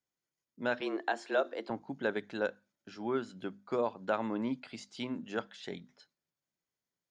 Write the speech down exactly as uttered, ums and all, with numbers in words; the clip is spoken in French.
Marine Haslop est en couple avec la joueuse de cor d'harmonie Christine Jurkscheit.